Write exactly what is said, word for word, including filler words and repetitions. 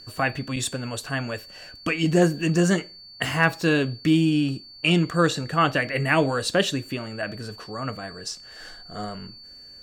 five people you spend the most time with. But it, does, it doesn't have to be in-person contact. And now we're especially feeling that because of coronavirus. Um,